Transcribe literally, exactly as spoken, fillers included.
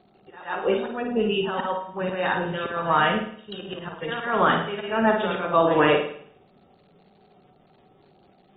That way, someone who needs help way out in the neutral line, he needs help in the neutral line. They don't have to drive all the way